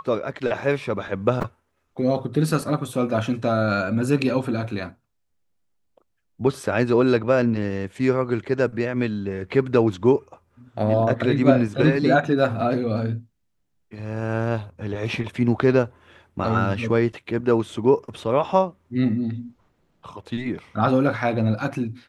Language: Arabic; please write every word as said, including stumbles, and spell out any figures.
اكتر اكله حرشه بحبها. كنت آه، كنت لسه اسالك السؤال ده عشان انت مزاجي قوي في الاكل يعني. بص، عايز اقول لك بقى ان في راجل كده بيعمل كبده وسجق. اه، انت الاكله ليك دي بقى انت ليك بالنسبه في لي، الاكل ده، ايوه ايوه. ياه العيش الفينو كده ايوه مع بالظبط. شويه الكبده والسجق بصراحه امم. خطير. انا عايز اقول لك حاجه، انا الاكل